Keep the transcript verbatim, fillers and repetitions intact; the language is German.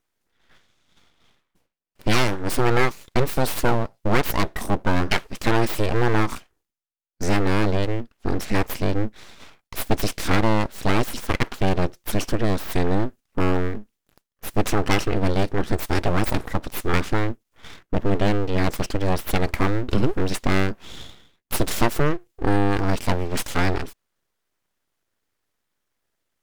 Ja, was haben wir noch? Infos zur WhatsApp-Gruppe. Ich kann euch sie immer noch sehr nahelegen, ans Herz legen. Es wird sich gerade fleißig verabredet zur Studioszene. Ähm, es wird schon gleich mal überlegt, noch eine zweite WhatsApp-Gruppe zu machen. Mit Modellen, die halt zur Studioszene kommen, mhm. um sich da zu treffen. Äh, aber ich glaube, wir bestrahlen